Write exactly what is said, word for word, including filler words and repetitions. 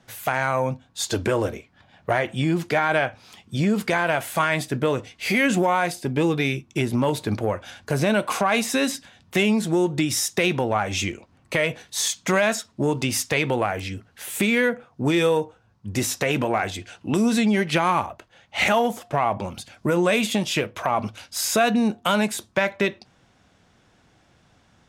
found stability, right? You've got to you've got to find stability. Here's why stability is most important. Because in a crisis, things will destabilize you, okay? Stress will destabilize you. Fear will destabilize you. Losing your job, health problems, relationship problems, sudden, unexpected